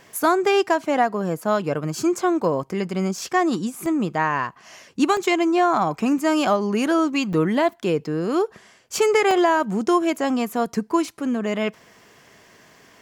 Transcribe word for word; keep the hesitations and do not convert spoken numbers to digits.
썬데이 카페라고 해서 여러분의 신청곡 들려드리는 시간이 있습니다. 이번 주에는요, 굉장히 a little bit 놀랍게도 신데렐라 무도회장에서 듣고 싶은 노래를